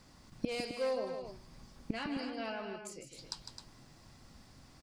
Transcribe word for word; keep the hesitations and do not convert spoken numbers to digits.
Yego namwe mwaramutse